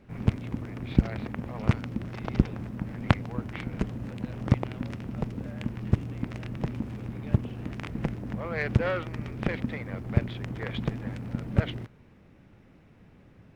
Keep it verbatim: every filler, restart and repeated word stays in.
A dozen, fifteen have been suggested, and the best